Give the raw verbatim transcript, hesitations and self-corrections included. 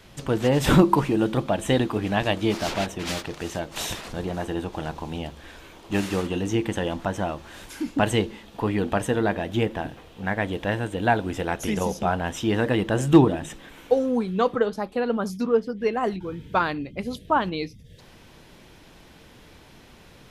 Después de eso cogió el otro parcero y cogió una galleta, parce, no, qué pesar, no deberían hacer eso con la comida. Yo, yo, yo les dije que se habían pasado. Parce, cogió el parcero la galleta, una galleta de esas del algo y se la tiró, sí, sí, sí. pan, así, esas galletas duras. Uy, no, pero o sea, que era lo más duro de esos del algo, el pan, esos panes.